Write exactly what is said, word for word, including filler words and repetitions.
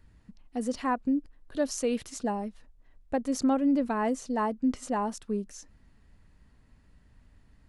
as it happened, could have saved his life, but this modern device lightened his last weeks.